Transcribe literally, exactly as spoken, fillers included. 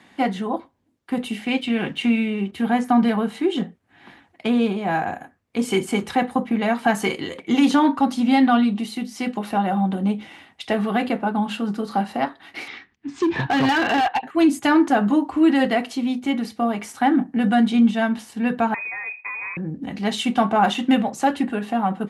quatre jours que tu fais, tu tu tu restes dans des refuges et heu et c'est c'est très populaire. Enfin, c'est les gens quand ils viennent dans l'île du Sud, c'est pour faire les randonnées. Je t'avouerai qu'il y a pas grand-chose d'autre à faire. Si, heu, D'accord. là, heu, à Queenstown, tu as beaucoup de d'activités de sport extrême, le bungee jumps, le para de la chute en parachute, mais bon, ça, tu peux le faire un peu